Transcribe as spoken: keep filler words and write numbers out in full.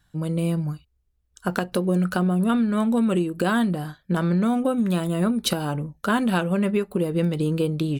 emwe n'emwe. Akatogo nikamanywa munonga omuri Uganda na munonga omu myanya y'omu kyaro kandi hariho n'ebyokurya by'emiringo endiijo.